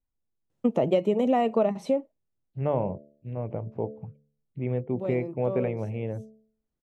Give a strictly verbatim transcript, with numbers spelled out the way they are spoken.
¿Ya tienes la decoración? No, no tampoco. Dime tú Bueno, qué, cómo te la entonces, imaginas.